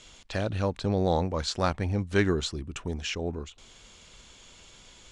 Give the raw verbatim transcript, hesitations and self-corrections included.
Tad helped him along by slapping him vigorously between the shoulders.